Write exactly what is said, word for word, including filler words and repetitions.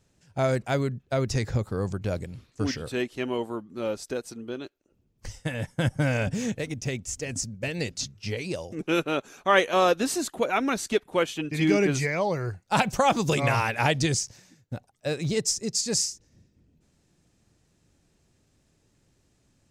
I would, I would, I would take Hooker over Duggan for would sure. Would you take him over uh, Stetson Bennett? They could take Stetson Bennett to jail. All right, uh, this is. Qu- I'm going to skip question Did two. Did he go to jail or? I probably oh. not. I just. Uh, it's it's just.